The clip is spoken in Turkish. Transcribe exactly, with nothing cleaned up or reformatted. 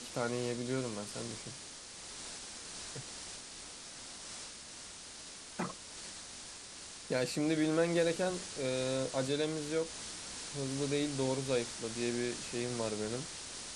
İki tane yiyebiliyorum ben, sen düşün. Ya şimdi bilmen gereken, e, acelemiz yok. Hızlı değil doğru zayıfla diye bir şeyim var benim.